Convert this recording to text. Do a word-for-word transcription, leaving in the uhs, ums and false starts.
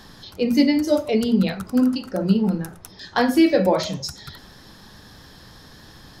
incidence of anaemia, खून की कमी होना, अनसेफ एबॉर्शंस,